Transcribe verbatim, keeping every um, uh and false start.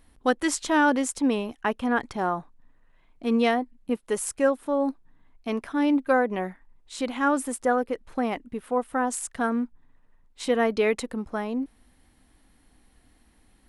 What this child is to me, I cannot tell. And yet, if the skillful and kind gardener should house this delicate plant before frosts come, should I dare to complain?